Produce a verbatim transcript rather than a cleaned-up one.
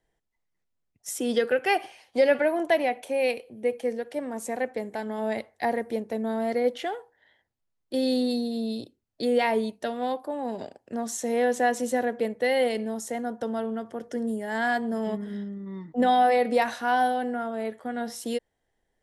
Sí, yo creo que yo le preguntaría que, de qué es lo que más se arrepienta no haber, arrepiente no haber hecho y, y de ahí tomo como, no sé, o sea, si se arrepiente de, no sé, no tomar una oportunidad, no, Mm, no haber viajado, no haber conocido.